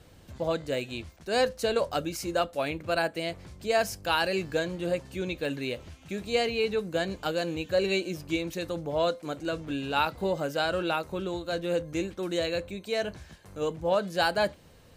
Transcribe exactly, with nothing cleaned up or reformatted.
पहुंच जाएगी। तो यार चलो अभी सीधा पॉइंट पर आते हैं कि यार स्कारल गन जो है क्यों निकल रही है, क्योंकि यार ये जो गन अगर निकल गई इस गेम से तो बहुत मतलब लाखों हज़ारों लाखों लोगों का जो है दिल टूट जाएगा, क्योंकि यार बहुत ज़्यादा